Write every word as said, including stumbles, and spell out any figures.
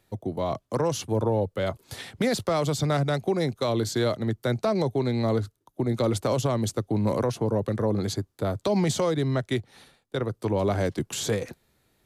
kuvaa Rosvo Roopea. Miespääosassa nähdään kuninkaallisia, nimittäin tangokuninkaallista osaamista, kun Rosvo Roopen roolin esittää Tommi Soidinmäki. Tervetuloa lähetykseen.